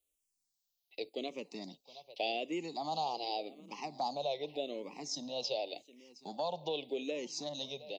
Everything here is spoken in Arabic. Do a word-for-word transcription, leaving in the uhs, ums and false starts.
الكنافة التاني. فدي للأمانة أنا بحب أعملها جدا وبحس إن هي سهلة. وبرضه الجلاش سهل جدا،